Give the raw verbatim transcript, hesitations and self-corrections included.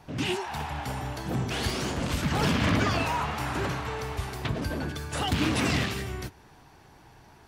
Pumping kick!